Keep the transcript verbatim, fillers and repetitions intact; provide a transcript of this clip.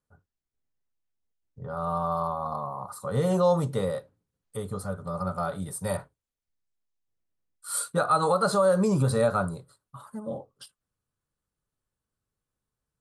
いやー、そう、映画を見て影響されたとなかなかいいですね。いや、あの、私は見に行きました、映画館に。あれも、